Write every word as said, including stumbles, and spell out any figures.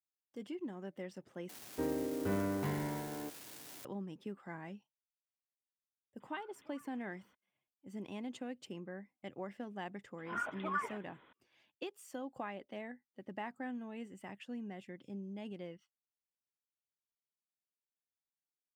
Did you know that there's a place that will make you cry? The quietest place on Earth is an anechoic chamber at Orfield Laboratories in Minnesota. It's so quiet there that the background noise is actually measured in negative